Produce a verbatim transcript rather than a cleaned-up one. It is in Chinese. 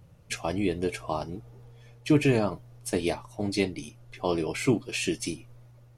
船员的船就这样在亚空间里漂流数个世纪。